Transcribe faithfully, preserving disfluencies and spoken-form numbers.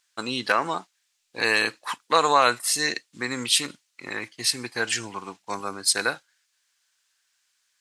iyiydi ama e, Kurtlar Vadisi benim için e, kesin bir tercih olurdu bu konuda mesela.